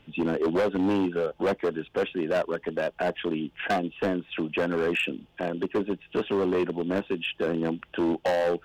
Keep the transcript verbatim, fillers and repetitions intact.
You know, it was a music record, especially that record that actually transcends through generation, and because it's just a relatable message to, you know, to all